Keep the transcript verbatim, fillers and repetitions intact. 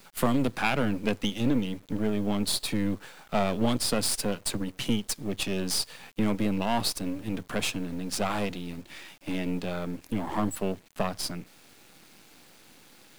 from the pattern that the enemy really wants to uh, wants us to, to repeat, which is, you know, being lost in, in depression and anxiety and and um, you know, harmful thoughts and